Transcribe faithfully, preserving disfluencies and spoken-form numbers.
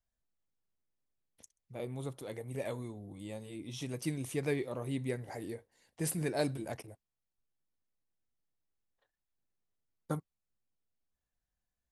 لا الموزة بتبقى جميلة قوي، ويعني الجيلاتين اللي فيها ده بيبقى رهيب يعني الحقيقة، تسند القلب الأكلة. طب